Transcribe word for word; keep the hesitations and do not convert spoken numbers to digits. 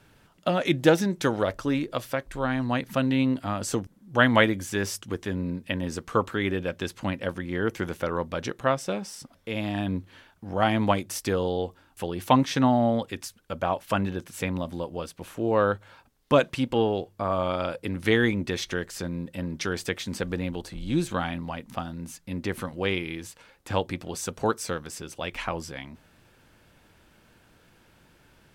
Uh, it doesn't directly affect Ryan White funding. Uh, so Ryan White exists within and is appropriated at this point every year through the federal budget process. And Ryan White's still fully functional. It's about funded at the same level it was before. But people uh, in varying districts and, and jurisdictions have been able to use Ryan White funds in different ways to help people with support services like housing.